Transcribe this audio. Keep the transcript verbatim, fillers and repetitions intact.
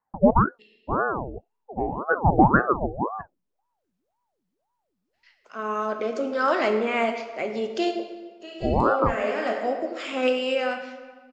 Ờ, để tôi nhớ lại nha, tại vì cái cái cái cô này á là cô cũng hay